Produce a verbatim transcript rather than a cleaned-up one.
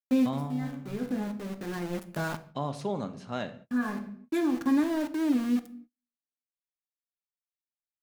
ベースになって良くなってるじゃないですか。ああ、そうなんです。はい。はい。でも必ず